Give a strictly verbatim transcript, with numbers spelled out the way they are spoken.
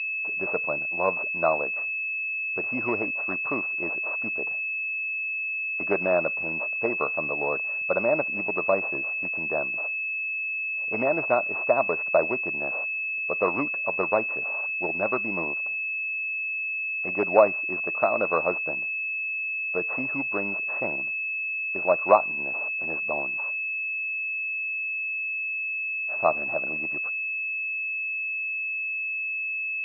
discipline, loves knowledge, but he who hates reproof is stupid. A good man obtains favor from the Lord, but a man of evil devices he condemns. A man is not established by wickedness, but the root of the righteous will never be moved. A good wife is the crown of her husband, but she who brings shame is like rottenness in his bones. Father in heaven, we give you praise.